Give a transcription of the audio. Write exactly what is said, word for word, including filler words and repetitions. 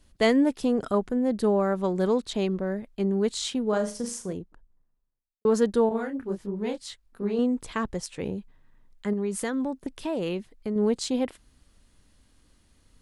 Then the king opened the door of a little chamber in which she was to sleep. It was adorned with rich green tapestry, and resembled the cave in which she had